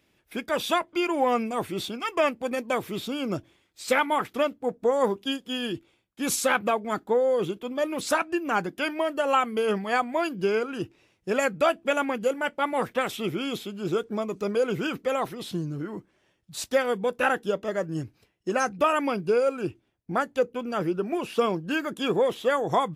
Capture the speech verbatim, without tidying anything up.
Fica só piruando na oficina, andando por dentro da oficina, se amostrando pro povo que, que, que sabe de alguma coisa e tudo, mas ele não sabe de nada. Quem manda lá mesmo é a mãe dele. Ele é doido pela mãe dele, mas pra mostrar serviço e dizer que manda também, ele vive pela oficina, viu? Diz que botaram aqui a pegadinha. Ele adora a mãe dele, mais que tudo na vida. Moção, diga que você é o Rob.